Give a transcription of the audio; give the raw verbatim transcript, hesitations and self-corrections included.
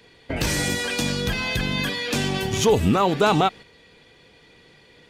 Jornal da Ma...